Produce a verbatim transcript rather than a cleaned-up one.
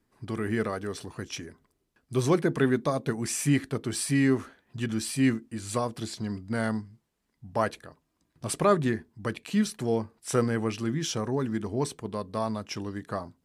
дорогі радіослухачі! Дозвольте привітати усіх татусів, дідусів із завтрашнім днем батька. Насправді, батьківство – це найважливіша роль від Господа дана чоловікам.